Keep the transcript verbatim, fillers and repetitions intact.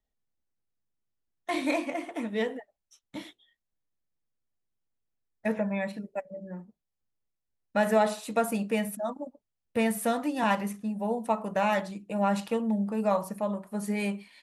É verdade. Eu também acho que não faria, não. Mas eu acho, tipo assim, pensando, pensando em áreas que envolvam faculdade, eu acho que eu nunca, igual você falou, que você